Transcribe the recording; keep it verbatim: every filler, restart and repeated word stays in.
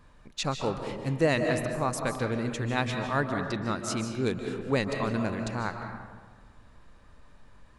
chuckled, and then, as the prospect of an international argument did not seem good, went on another tack.